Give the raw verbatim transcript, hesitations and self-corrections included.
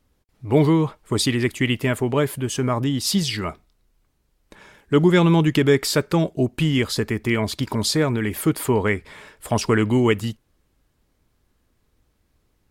Bonjour, voici les actualités info bref de ce mardi six juin. Le gouvernement du Québec s'attend au pire cet été en ce qui concerne les feux de forêt. François Legault a dit